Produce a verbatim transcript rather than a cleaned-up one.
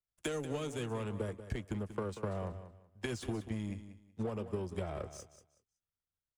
there was a running back picked in the first round, this would be one of those guys.